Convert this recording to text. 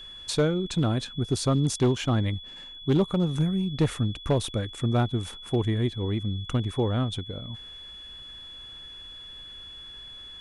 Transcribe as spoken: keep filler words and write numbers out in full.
So tonight, with the sun still shining, we look on a very different prospect from that of forty-eight or even twenty-four hours ago.